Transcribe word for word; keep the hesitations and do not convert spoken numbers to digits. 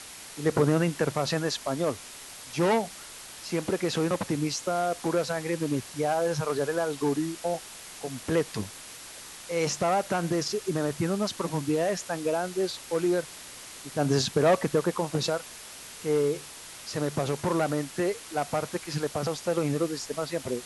y le ponía una interfaz en español. Yo, siempre que soy un optimista pura sangre, me metía a desarrollar el algoritmo completo. Estaba tan des y me metí en unas profundidades tan grandes, Oliver, y tan desesperado, que tengo que confesar que se me pasó por la mente la parte que se le pasa a usted a los ingenieros de sistemas siempre,